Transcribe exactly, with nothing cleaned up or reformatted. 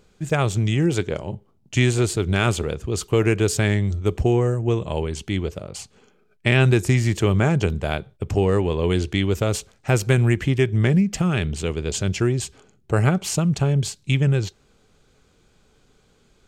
two thousand years ago, Jesus of Nazareth was quoted as saying, "The poor will always be with us." And it's easy to imagine that "the poor will always be with us" has been repeated many times over the centuries, perhaps sometimes even as